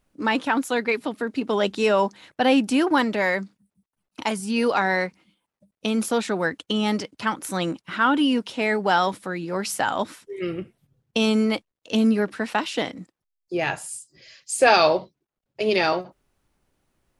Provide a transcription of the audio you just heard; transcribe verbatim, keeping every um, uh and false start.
my counselor, grateful for people like you. But I do wonder, as you are in social work and counseling, how do you care well for yourself mm-hmm. in in your profession? Yes. So, you know,